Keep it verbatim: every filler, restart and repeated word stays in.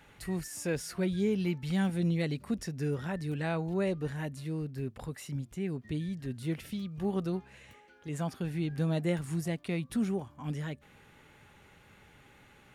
tous, soyez les bienvenus à l'écoute de Radiola, web radio de proximité au pays de Dieulefit-Bourdeaux. Les entrevues hebdomadaires vous accueillent toujours en direct